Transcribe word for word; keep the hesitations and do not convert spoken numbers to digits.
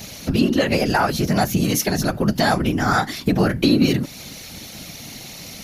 வீட்டில் இருக்க எல்லா விஷயத்தையும் நான் சீரியஸ் கனெக்ஷனில் கொடுத்தேன் அப்படின்னா இப்போ ஒரு டிவி இருக்கும்.